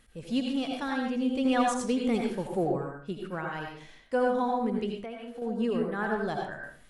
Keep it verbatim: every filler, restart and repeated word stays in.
"If you can't find anything else to be thankful for," he cried, "go home and be thankful you are not a leper.